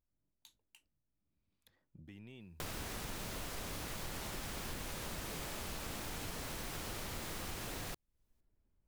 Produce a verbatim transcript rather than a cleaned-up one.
Benin.